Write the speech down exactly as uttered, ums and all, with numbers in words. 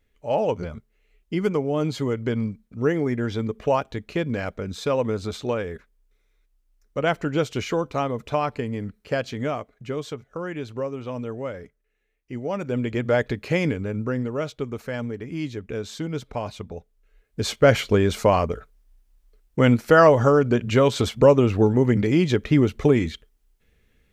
all of them, even the ones who had been ringleaders in the plot to kidnap and sell him as a slave. But after just a short time of talking and catching up, Joseph hurried his brothers on their way. He wanted them to get back to Canaan and bring the rest of the family to Egypt as soon as possible, especially his father. When Pharaoh heard that Joseph's brothers were moving to Egypt, he was pleased.